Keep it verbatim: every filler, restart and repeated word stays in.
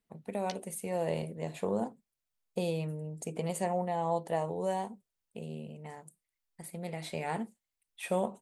Espero haberte sido de, de ayuda. Em, si tenés alguna otra duda, eh, nada, hacémela llegar. Yo